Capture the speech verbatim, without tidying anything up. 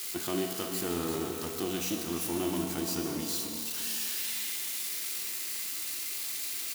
mechanik, tak, tak to řeší telefonem a nechají se dovízt.